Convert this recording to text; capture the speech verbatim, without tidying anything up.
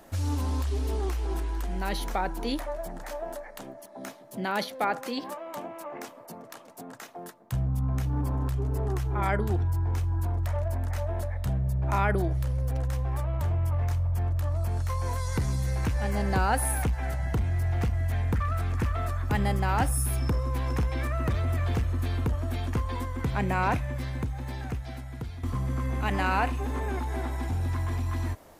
नाशपाती, नाशपाती, आड़ू, आड़ू, अनानास, अनानास, अनार, अनार,